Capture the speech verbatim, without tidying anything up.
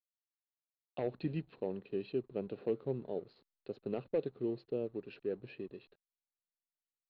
Auch die Liebfrauenkirche brannte vollkommen aus, das benachbarte Kloster wurde schwer beschädigt.